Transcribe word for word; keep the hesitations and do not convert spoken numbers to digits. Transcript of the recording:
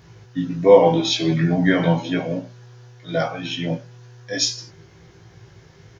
Il borde sur une longueur d'environ la région Est.